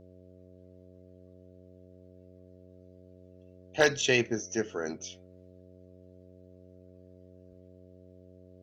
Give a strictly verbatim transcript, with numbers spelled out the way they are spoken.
Head shape is different.